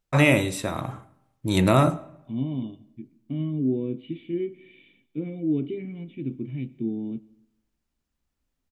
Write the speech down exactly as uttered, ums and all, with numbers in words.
练一下。你呢？哦，嗯，我其实，嗯，我健身房去的不太多，